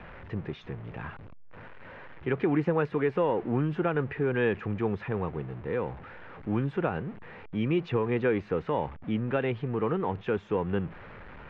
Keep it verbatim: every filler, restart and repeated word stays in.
같은 뜻이 됩니다. 이렇게 우리 생활 속에서 운수라는 표현을 종종 사용하고 있는데요. 운수란 이미 정해져 있어서 인간의 힘으로는 어쩔 수 없는